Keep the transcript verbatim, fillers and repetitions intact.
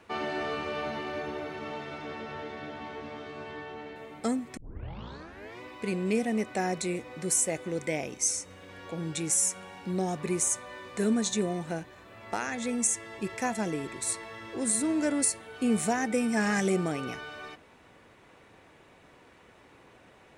Anto, primeira metade do século dez, condes, nobres, damas de honra, pajens e cavaleiros. Os húngaros invadem a Alemanha.